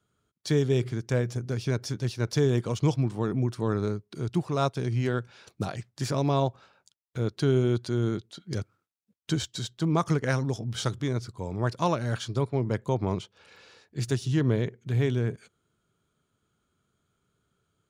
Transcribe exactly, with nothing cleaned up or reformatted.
twee weken de tijd, dat je na, dat je na twee weken alsnog moet worden, moet worden uh, toegelaten hier. Nou, het is allemaal uh, te, te, te, ja, te, te, te makkelijk eigenlijk nog om straks binnen te komen. Maar het allerergste, en dan kom ik bij Koopmans, is dat je hiermee de hele